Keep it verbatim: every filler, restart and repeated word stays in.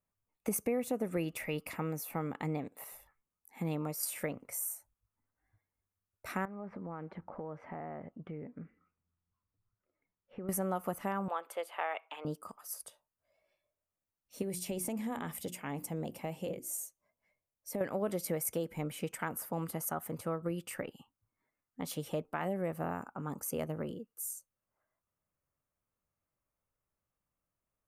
The spirit of the reed tree comes from a nymph. Her name was Syrinx. Pan was the one to cause her doom. He was in love with her and wanted her at any cost. He was chasing her after trying to make her his. So in order to escape him, she transformed herself into a reed tree, and she hid by the river amongst the other reeds.